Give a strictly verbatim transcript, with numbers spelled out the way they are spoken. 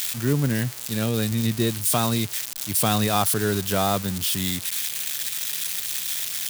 grooming her, you know, and he did. And finally, he finally offered her the job, and she